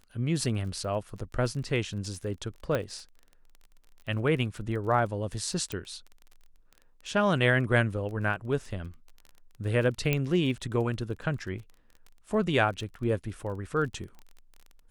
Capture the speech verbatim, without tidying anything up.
amusing himself with the presentations as they took place, and waiting for the arrival of his sisters. Chaloner and Grenville were not with him. They had obtained leave to go into the country, for the object we have before referred to.